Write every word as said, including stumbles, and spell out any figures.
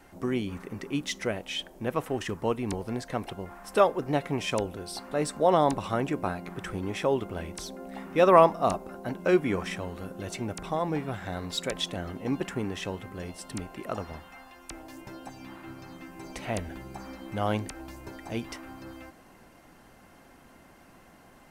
Breathe into each stretch, never force your body more than is comfortable. Start with neck and shoulders. Place one arm behind your back between your shoulder blades. The other arm up and over your shoulder, letting the palm of your hand stretch down in between the shoulder blades to meet the other one. ten, nine, eight,